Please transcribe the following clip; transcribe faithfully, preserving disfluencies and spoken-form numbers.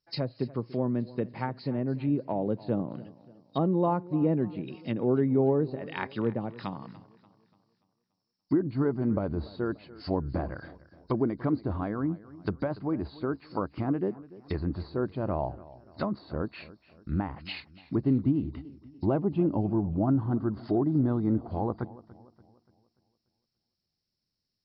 tested performance that packs an energy all its own. Unlock the energy and order yours at Acura dot com. We're driven by the search for better. But when it comes to hiring, the best way to search for a candidate isn't to search at all. Don't search. Match with Indeed. Leveraging over one hundred forty million qualifications.